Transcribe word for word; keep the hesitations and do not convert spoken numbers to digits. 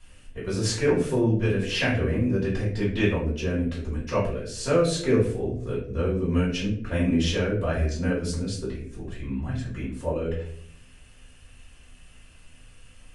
It was a skillful bit of shadowing the detective did on the journey to the metropolis, so skillful that though the merchant plainly showed by his nervousness that he thought he might have been followed,